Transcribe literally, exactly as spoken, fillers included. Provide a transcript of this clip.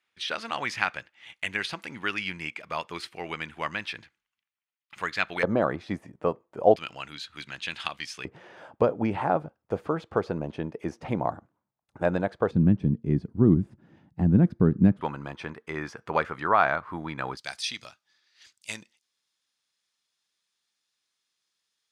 which doesn't always happen. And there's something really unique about those four women who are mentioned. For example, we have Mary. She's the, the ultimate one who's who's mentioned, obviously. But we have the first person mentioned is Tamar. Then the next person mentioned is Ruth. And the next per- next woman mentioned is the wife of Uriah, who we know is Bathsheba. And